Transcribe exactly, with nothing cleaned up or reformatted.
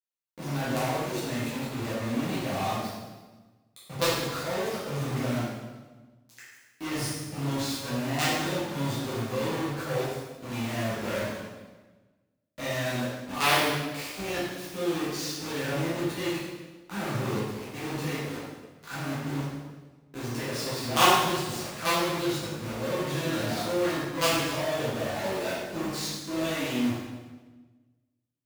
In idolatrous nations, we have many gods, but the cult of Buddha is the most fanatical, most devoted cult we have there. And I can't fully explain. I mean, it would take, I don't know, it would take, I don't know, it would take a sociologist, a psychologist, a theologian, a historian, project, all of that, all of that to explain